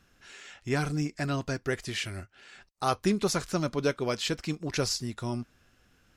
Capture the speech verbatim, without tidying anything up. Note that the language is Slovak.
jarný en el pé Practitioner. A týmto sa chceme poďakovať všetkým účastníkom